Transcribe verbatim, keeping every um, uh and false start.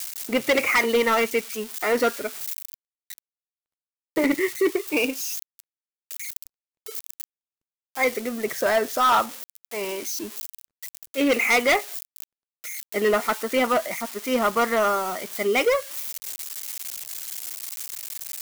جبت لك حلين اهو يا ستي، ايوه شاطره. ماشي، عايزه اجيب لك سؤال صعب. ماشي، ايه الحاجه اللي لو حطيتيها ب... حطيتيها بره الثلاجه